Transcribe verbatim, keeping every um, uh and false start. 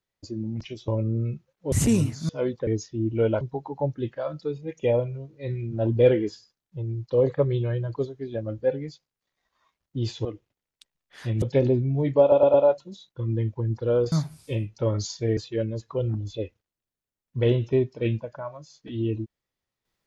haciendo mucho son Sí, hoteles habitaciones y lo de la un poco complicado, entonces se quedan en albergues. En todo el camino hay una cosa que se llama albergues y sol. En hoteles muy baratos donde encuentras no, entonces opciones con, no sé, veinte, treinta camas y el